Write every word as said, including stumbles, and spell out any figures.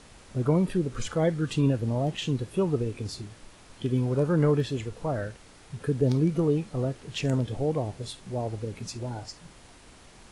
By going through the prescribed routine of an election to fill the vacancy, giving whatever notice is required, you could then legally elect a chairman to hold office while the vacancy lasts.